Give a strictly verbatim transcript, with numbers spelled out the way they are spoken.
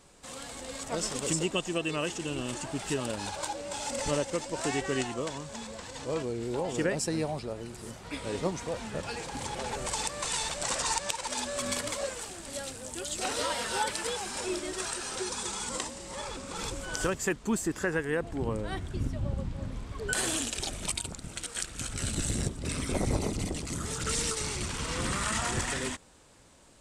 Ouais, tu me dis quand tu vas démarrer, je te donne un petit coup de pied dans la, dans la coque pour te décoller du bord. Hein. Ouais, bah, ouais, ouais. Ah, ça y est, range là. Allez, non, bouge pas. C'est vrai que cette pousse c'est très agréable pour... Euh...